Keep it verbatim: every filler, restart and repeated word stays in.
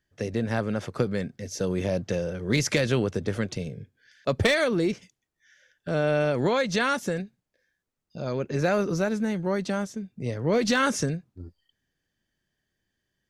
They didn't have enough equipment, and so we had to reschedule with a different team. Apparently, uh, Roy Johnson, uh, what is that? Was that his name? Roy Johnson? Yeah, Roy Johnson